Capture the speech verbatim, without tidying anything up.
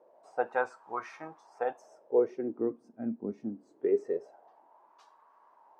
such as quotient sets, quotient groups, and quotient spaces.